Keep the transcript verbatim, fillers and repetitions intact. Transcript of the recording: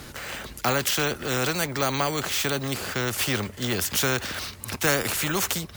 Ale czy rynek dla małych, średnich firm jest? Czy te chwilówki